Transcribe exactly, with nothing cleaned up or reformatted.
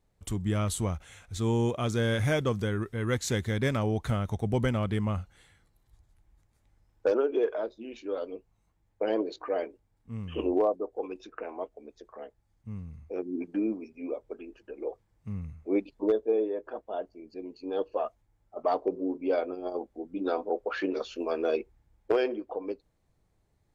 to be as well. So as a head of the uh, RecSec, then I will can Kokobobe na Odema. I know that as usual, no, crime is crime. Mm. So we have the committee crime, or committee crime. Mm. And we do with you according to the law. Mm. We we a capacity seventeen for about Kobubia na Obina or Koshina Sumanai. When you commit